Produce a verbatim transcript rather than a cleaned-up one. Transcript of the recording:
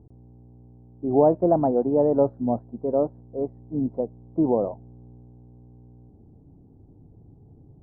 Igual que la mayoría de los mosquiteros, es insectívoro.